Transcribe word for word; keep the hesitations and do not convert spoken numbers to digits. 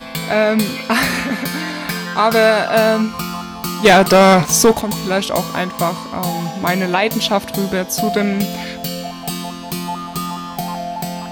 Ähm, aber ähm, ja, da so kommt vielleicht auch einfach ähm, meine Leidenschaft rüber zu dem